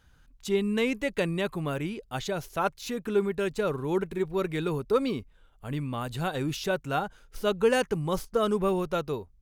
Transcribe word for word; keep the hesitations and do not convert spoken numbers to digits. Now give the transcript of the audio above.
चेन्नई ते कन्याकुमारी अशा सातशे किलोमीटरच्या रोड ट्रिपवर गेलो होतो मी आणि माझ्या आयुष्यातला सगळ्यात मस्त अनुभव होता तो.